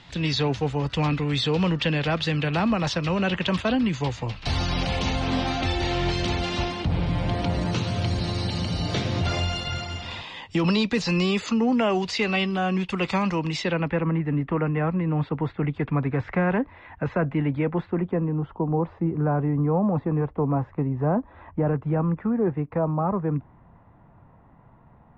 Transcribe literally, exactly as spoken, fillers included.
Izao vaovao atoandro izao manotra ny arabo izay mindralamy manasanao anaraka hatramin'ny farany ny vaovao. Eo amin'ny pejin'ny finoana ho tsianaina ny tolakandro amin'ny seranam-piaramanidin'ny Taolan'ny Aro ny Annonce apostolique eto Madagasikara sady délégué apostolique an'ny Nos Comores sy La Réunion Monseigneur Thomas Kariza iara-dia aminy koa ireo evêka maro avy amin'ny